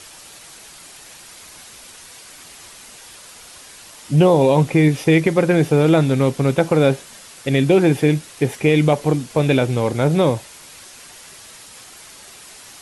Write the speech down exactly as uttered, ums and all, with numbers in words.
No, aunque sé de qué parte me estás hablando, no, pues no te acuerdas. En el dos es, el, es que él va por donde las nornas, ¿no?